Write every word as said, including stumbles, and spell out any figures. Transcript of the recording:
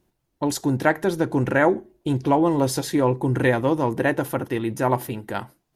Els contractes de conreu inclouen la cessió al conreador del dret a fertilitzar la finca.